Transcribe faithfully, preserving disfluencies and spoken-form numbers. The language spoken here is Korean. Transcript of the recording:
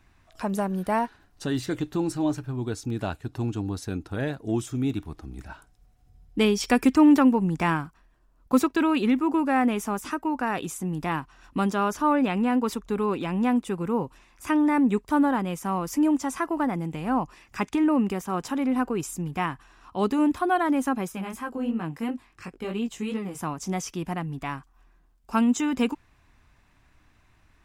감사합니다. 자, 이 시각 교통 상황 살펴보겠습니다. 교통정보센터의 오수미 리포터입니다. 네, 이 시각 교통정보입니다. 고속도로 일부 구간에서 사고가 있습니다. 먼저 서울 양양고속도로 양양 쪽으로 상남 육 터널 안에서 승용차 사고가 났는데요. 갓길로 옮겨서 처리를 하고 있습니다. 어두운 터널 안에서 발생한 사고인 만큼 각별히 주의를 해서 지나시기 바랍니다. 광주 대구